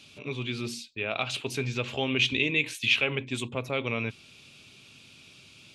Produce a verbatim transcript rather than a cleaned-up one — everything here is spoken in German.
So dieses, ja, achtzig Prozent dieser Frauen möchten eh nichts, die schreiben mit dir so ein paar Tage und dann